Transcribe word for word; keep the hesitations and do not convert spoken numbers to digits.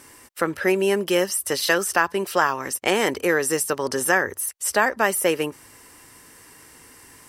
From premium gifts to show-stopping flowers and irresistible desserts, start by saving